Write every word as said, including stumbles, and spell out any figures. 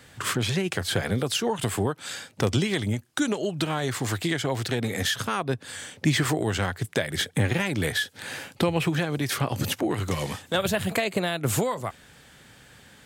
verzekerd zijn. En dat zorgt ervoor dat leerlingen kunnen opdraaien voor verkeersovertredingen en schade die ze veroorzaken tijdens een rijles. Thomas, hoe zijn we dit verhaal op het spoor gekomen? Nou, we zijn gaan kijken naar de voorwaarden.